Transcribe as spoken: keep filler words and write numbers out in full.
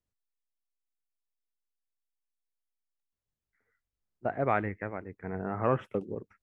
لا عيب عليك، عيب عليك، انا هرشتك برضه.